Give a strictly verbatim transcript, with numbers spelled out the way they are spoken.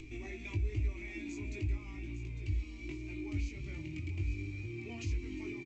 Right now, wave your hands unto God and worship Him. Worship Him for your